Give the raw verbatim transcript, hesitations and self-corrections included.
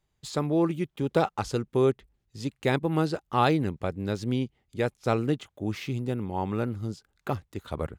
Symbol یہِ تیوٗتاہ اصٕل پٲٹھۍ زِ کیمپہٕ منٛزٕ آیہِ نہٕ بد نظمی یا ژلنٕچ کوٗششہِ ہِنٛدٮ۪ن معاملن ہٕنٛز کانٛہہ تہِ خبر۔